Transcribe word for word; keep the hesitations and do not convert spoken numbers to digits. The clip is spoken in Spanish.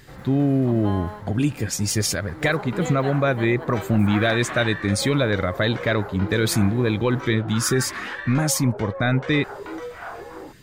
tú obligas, dices, a ver, Caro Quintero es una bomba de profundidad. Esta detención, la de Rafael Caro Quintero, es sin duda el golpe, dices, más importante